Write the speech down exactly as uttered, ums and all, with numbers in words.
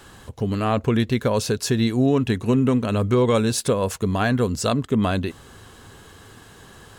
Kommunalpolitiker aus der C D U und die Gründung einer Bürgerliste auf Gemeinde- und Samtgemeinde